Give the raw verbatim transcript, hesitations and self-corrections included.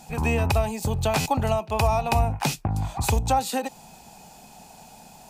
ਦੇ ਤਾਂ ਹੀ ਸੋਚਾਂ ਕੁੰਡਣਾ ਪਵਾ ਲਵਾਂ ਸੋਚਾਂ ਸ਼ਰ